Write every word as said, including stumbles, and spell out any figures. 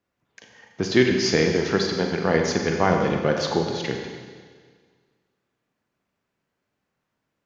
The students say their First Amendment rights have been violated by the school district.